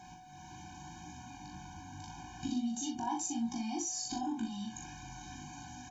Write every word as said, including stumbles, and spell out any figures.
Переведи бате МТС сто рублей.